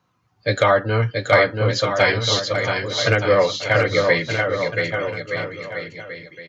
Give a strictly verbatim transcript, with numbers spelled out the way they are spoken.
A gardener, a gardener, sometimes, sometimes, and a girl carrying a baby.